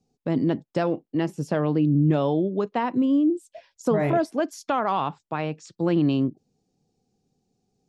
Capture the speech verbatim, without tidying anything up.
but n- don't necessarily know what that means. So right. first, let's start off by explaining